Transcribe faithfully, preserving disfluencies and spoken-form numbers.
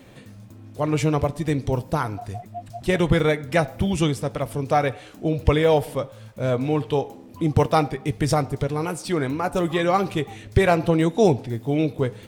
quando c'è una partita importante. Chiedo per Gattuso, che sta per affrontare un playoff eh, molto importante e pesante per la nazione, ma te lo chiedo anche per Antonio Conte, che comunque